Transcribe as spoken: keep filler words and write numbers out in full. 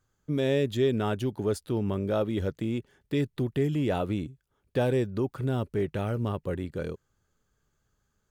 મેં જે નાજુક વસ્તુ મંગાવી હતી તે તૂટેલી આવી ત્યારે દુઃખના પેટાળમાં પડી ગયો.